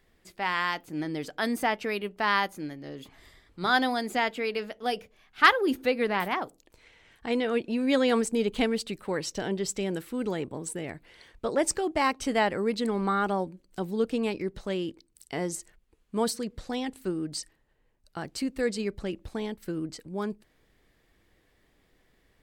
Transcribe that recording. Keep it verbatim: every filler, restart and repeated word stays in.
fats, and then there's unsaturated fats, and then there's monounsaturated. Like, how do we figure that out? I know you really almost need a chemistry course to understand the food labels there. But let's go back to that original model of looking at your plate as mostly plant foods, uh, two-thirds of your plate plant foods, one